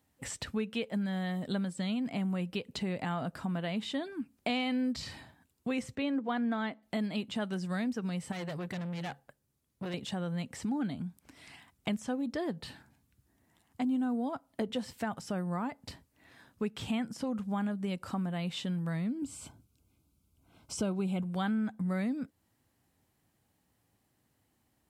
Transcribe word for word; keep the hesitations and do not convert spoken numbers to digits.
Next, we get in the limousine and we get to our accommodation, and we spend one night in each other's rooms, and we say that we're going to meet up with each other the next morning. And so we did. And you know what? It just felt so right. We cancelled one of the accommodation rooms. So we had one room